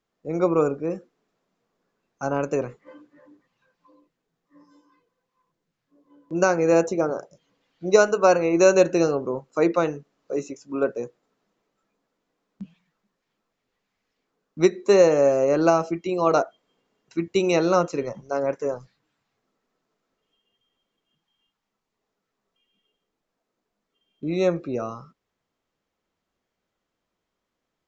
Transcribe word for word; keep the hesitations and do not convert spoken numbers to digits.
எங்க ப்ரோ இருக்கு? அதை நான் எடுத்துக்கிறேன். இந்தாங்க இதை வச்சுக்காங்க. இங்க வந்து பாருங்க, இதை வந்து எடுத்துக்கோங்க bro. Five point five six bullet with எல்லா ஃபிட்டிங்கோட, ஃபிட்டிங் எல்லாம் வச்சிருக்கேன். இந்தாங்க எடுத்துக்கோங்க. யூஎம்பியா?